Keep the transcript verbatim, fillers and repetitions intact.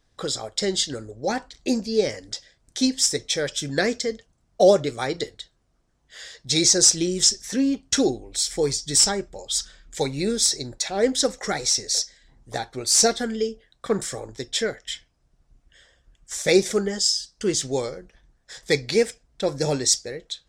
Because our attention on what, in the end, keeps the church united or divided. Jesus leaves three tools for his disciples for use in times of crisis that will certainly confront the church. Faithfulness to his word, the gift of the Holy Spirit,